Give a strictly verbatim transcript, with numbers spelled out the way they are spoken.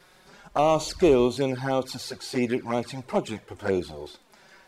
are skills in how to succeed at writing project proposals.